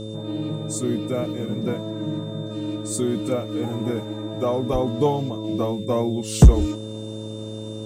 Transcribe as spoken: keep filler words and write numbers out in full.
Suita elinde, suita elinde. Dal dal doğma, dal dal show.